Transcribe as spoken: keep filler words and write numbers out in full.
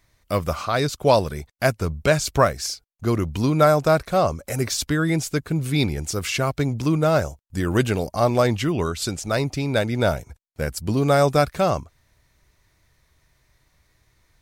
of the highest quality at the best price. Go to Blue Nile dot com and experience the convenience of shopping Blue Nile, the original online jeweler since nineteen ninety-nine. That's Blue Nile dot com.